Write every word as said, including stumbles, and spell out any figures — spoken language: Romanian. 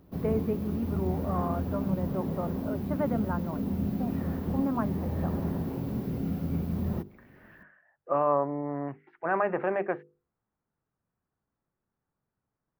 Dezechilibru, domnule doctor, ce vedem la noi? Cum ne manifestăm? Um, spuneam mai devreme că